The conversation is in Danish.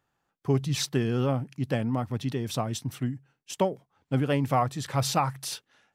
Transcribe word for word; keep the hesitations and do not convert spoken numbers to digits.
på de steder i Danmark, hvor de der F seksten fly står, når vi rent faktisk har sagt,